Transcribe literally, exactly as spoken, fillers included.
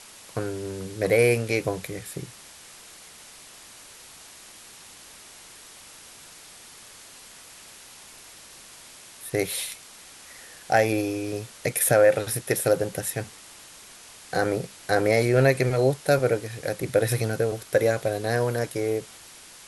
con merengue, con que sí. Sí, hay, hay que saber resistirse a la tentación. A mí, a mí hay una que me gusta, pero que a ti parece que no te gustaría para nada, una que